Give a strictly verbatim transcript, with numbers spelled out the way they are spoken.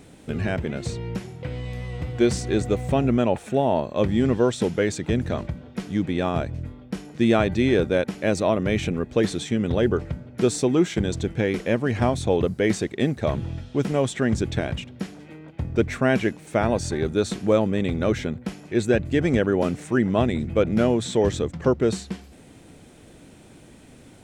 and happiness. This is the fundamental flaw of Universal Basic Income, U B I. The idea that as automation replaces human labor, the solution is to pay every household a basic income with no strings attached. The tragic fallacy of this well-meaning notion is that giving everyone free money but no source of purpose,